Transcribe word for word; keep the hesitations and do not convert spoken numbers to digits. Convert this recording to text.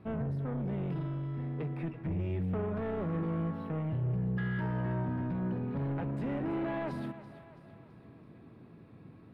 For me, it could be for anything. I didn't ask